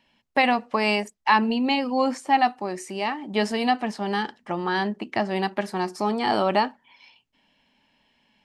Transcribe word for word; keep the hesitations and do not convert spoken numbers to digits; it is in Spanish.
Pero pues a mí me gusta la poesía. Yo soy una persona romántica, soy una persona soñadora